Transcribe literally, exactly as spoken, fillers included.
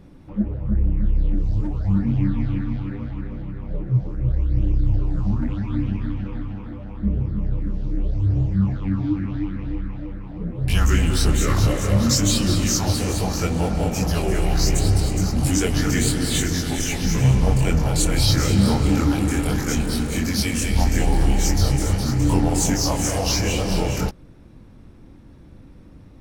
Bienvenue soldat, ceci est licence d'entraînement anti-terroriste. Vous habitez sélectionné pour suivre un entraînement spécial dans le domaine des tactiques et des équipements terroristes. Commencez par franchir la porte.